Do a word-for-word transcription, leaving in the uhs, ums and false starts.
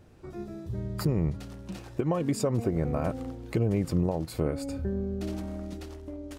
Hmm. There might be something in that. Gonna need some logs first.